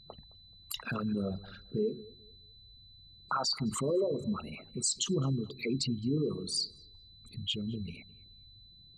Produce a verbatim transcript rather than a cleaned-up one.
and uh, they ask him for a lot of money. It's two hundred eighty euros in Germany.